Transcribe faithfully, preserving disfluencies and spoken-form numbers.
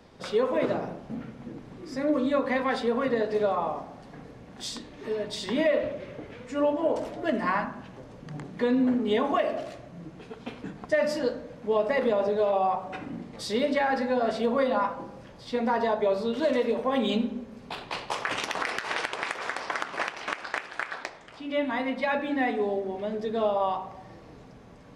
协会的生物医药开发协会的这个企呃企业俱乐部论坛跟年会，再次我代表这个企业家这个协会呢，向大家表示热烈的欢迎。今天来的嘉宾呢，有我们这个